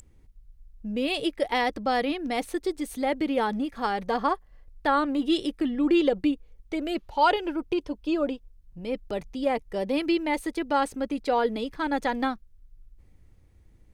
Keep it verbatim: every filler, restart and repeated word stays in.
में इक ऐतबारें मैस्स च जिसलै बिरयानी खा'रदा हा तां मिगी इक लुढ़ी लब्भी ते में फौरन रुट्टी थुक्की ओड़ी। में परतियै कदें बी मैस्स च बासमती चौल नेईं खाना चाह्न्नां।